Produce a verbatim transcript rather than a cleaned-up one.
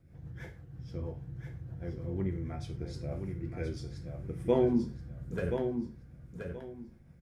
So I, I wouldn't even mess with this stuff because the foam, the foam, the foam.